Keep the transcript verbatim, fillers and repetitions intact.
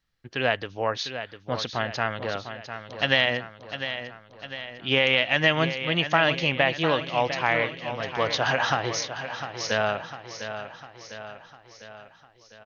through that divorce, through that divorce once upon a time ago. And then, and then, and then, yeah, yeah. And then when yeah, yeah. when he and finally came back, he looked all tired and like bloodshot eyes. So, so, so, so, so.